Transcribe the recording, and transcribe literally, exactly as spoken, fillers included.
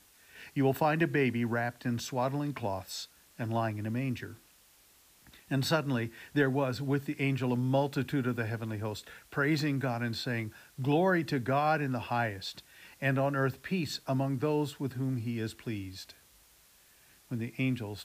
You will find a baby wrapped in swaddling cloths and lying in a manger." And suddenly there was with the angel a multitude of the heavenly host, praising God and saying, "Glory to God in the highest, and on earth peace among those with whom he is pleased." When the angels